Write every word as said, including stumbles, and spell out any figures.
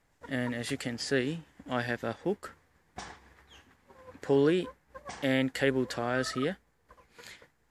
And as you can see, I have a hook, pulley and cable ties here.